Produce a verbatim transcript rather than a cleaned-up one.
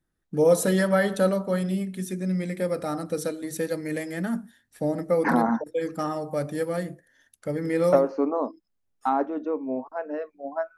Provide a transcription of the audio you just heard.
बहुत सही है भाई। चलो कोई नहीं, किसी दिन मिल के बताना तसल्ली से, जब मिलेंगे ना। फोन पे उतनी हाँ। बातें कहाँ हो पाती है भाई। कभी मिलो। और सुनो, आज जो मोहन है, मोहन